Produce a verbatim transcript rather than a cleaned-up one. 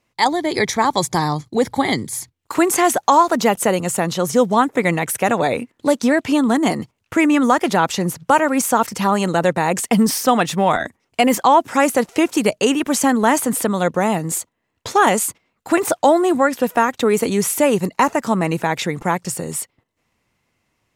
Elevate your travel style with Quince. Quince has all the jet-setting essentials you'll want for your next getaway, like European linen, premium luggage options, buttery soft Italian leather bags, and so much more. And is all priced at fifty to eighty percent less than similar brands. Plus, Quince only works with factories that use safe and ethical manufacturing practices.